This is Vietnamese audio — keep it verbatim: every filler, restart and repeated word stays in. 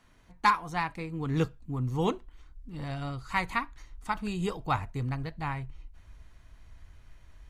tạo ra cái nguồn lực, nguồn vốn, khai thác, phát huy hiệu quả tiềm năng đất đai